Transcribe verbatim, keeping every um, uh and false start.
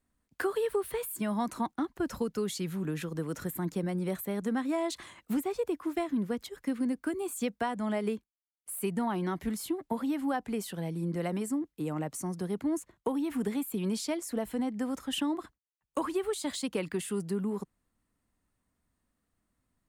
Qu'auriez-vous fait si, en rentrant un peu trop tôt chez vous le jour de votre cinquième anniversaire de mariage, vous aviez découvert une voiture que vous ne connaissiez pas dans l'allée? Cédant à une impulsion, auriez-vous appelé sur la ligne de la maison et, en l'absence de réponse, auriez-vous dressé une échelle sous la fenêtre de votre chambre? Auriez-vous cherché quelque chose de lourd